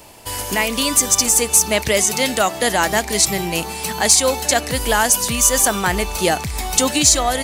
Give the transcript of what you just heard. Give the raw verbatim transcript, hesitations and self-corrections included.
उन्नीस सौ छियासठ में प्रेसिडेंट डॉक्टर राधाकृष्णन ने अशोक चक्र क्लास थ्री से सम्मानित किया, जो कि शौर्य